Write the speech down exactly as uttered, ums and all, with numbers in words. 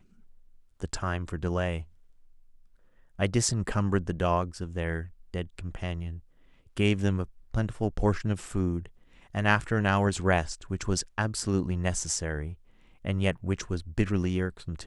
the time for delay. I disencumbered the dogs of their dead companion, gave them a plentiful portion of food, and after an hour's rest, which was absolutely necessary, and yet which was bitterly irksome